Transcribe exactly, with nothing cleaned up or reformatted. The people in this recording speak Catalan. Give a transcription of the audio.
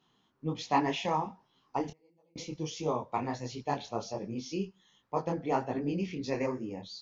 No obstant això, el gerent de la institució, per necessitats del servici, pot ampliar el termini fins a deu dies.